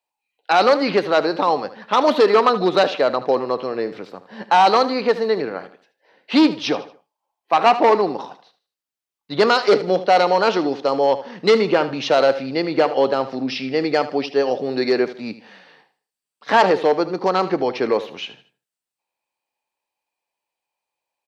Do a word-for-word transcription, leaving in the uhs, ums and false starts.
الان دیگه کسی رای بده تمامه. همون سری‌ها من گذشت کردم، پالوناتون رو نمیفرستم. الان دیگه کسی نمیره رای بده، هیچ جا، فقط پالون میخواد. دیگه من محترمانه شو گفتم ها، نمیگم بیشرفی، نمیگم آدم فروشی، نمیگم پشت آخونده گرفتی. خر حسابت میکنم که با کلاس باشه.